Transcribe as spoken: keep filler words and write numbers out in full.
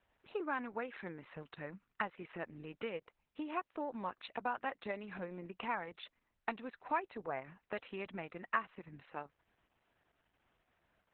He ran away from Mistletoe, as he certainly did. He had thought much about that journey home in the carriage, and was quite aware that he had made an ass of himself.